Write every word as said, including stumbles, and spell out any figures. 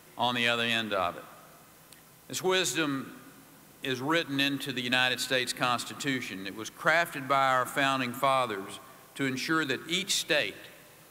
on the other end of it. This wisdom is written into the United States Constitution. It was crafted by our founding fathers to ensure that each state